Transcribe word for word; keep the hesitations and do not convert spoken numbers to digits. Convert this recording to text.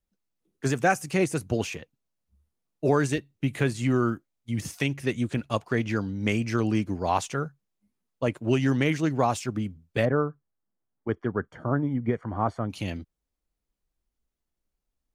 Because if that's the case, that's bullshit. Or is it because you're you think that you can upgrade your major league roster? Like, will your major league roster be better with the return that you get from Ha-Seong Kim